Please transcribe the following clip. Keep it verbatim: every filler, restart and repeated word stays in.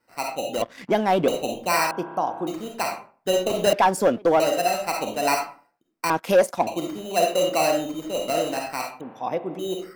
ครับผมเดี๋ยวยังไงเดี๋ยวผมจะติดต่อคุณพึ่งกับโดยเป็นโดยการส่วนตัวเลยก็ได้ครับผมจะรับเคสของคุณพึ่งไว้เป็นกรณีพิเศษได้เลยนะครับผมขอให้คุณพี่